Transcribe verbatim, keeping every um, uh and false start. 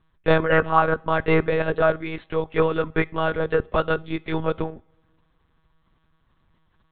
તેમણે ભારત માટે બે હજાર વીસ ટોક્યો ઓલિમ્પિકમાં રજત પદક જીત્યું હતું.